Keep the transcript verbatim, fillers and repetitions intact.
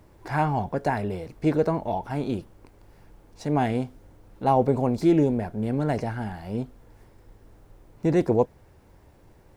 ค่าหอก็จ่ายเลทพี่ก็ต้องออกให้อีกใช่ไหมเราเป็นคนขี้ลืมแบบนี้เมื่อไหร่จะหายนี่ได้เกิดว่า